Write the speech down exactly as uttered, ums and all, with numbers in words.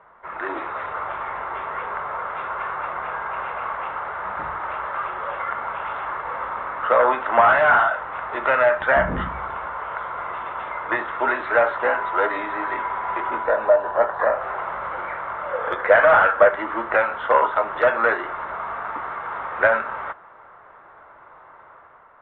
So with Maya, you can attract these foolish rascals very easily, if you can manufacture. You cannot, but if you can show some jugglery, then